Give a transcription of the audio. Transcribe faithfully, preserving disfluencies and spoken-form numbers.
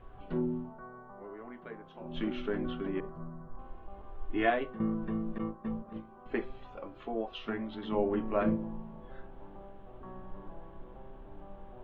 Well, we only play the top two strings for the the A. Fifth and fourth strings is all we play.